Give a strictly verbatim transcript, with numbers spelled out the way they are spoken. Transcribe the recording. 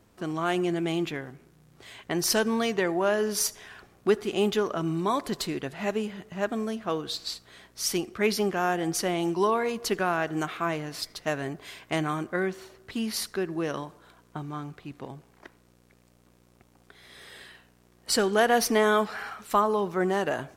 and lying in a manger. And suddenly there was with the angel a multitude of heavy heavenly hosts, sing, praising God and saying, "Glory to God in the highest heaven, and on earth peace, goodwill among people." So let us now follow Vernetta